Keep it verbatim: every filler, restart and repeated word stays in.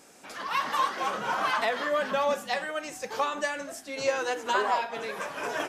Everyone knows, everyone needs to calm down in the studio. That's not happening.